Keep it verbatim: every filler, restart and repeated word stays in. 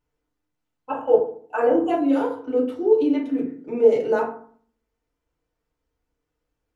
Par contre, à l'intérieur, le trou, il est plus. Mais là,